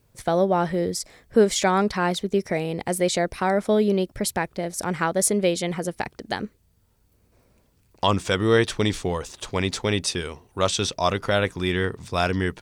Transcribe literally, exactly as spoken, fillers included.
fellow Wahoos who have strong ties with Ukraine as they share powerful, unique perspectives on how this invasion has affected them. On February twenty-fourth, twenty twenty-two, Russia's autocratic leader Vladimir